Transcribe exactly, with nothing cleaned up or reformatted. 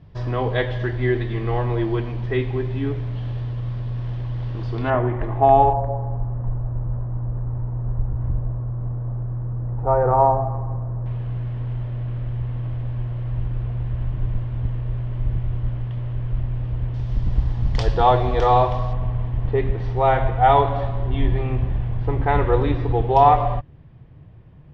No extra gear that you normally wouldn't take with you. And so now we can haul, tie it off. By dogging it off, take the slack out using some kind of releasable block.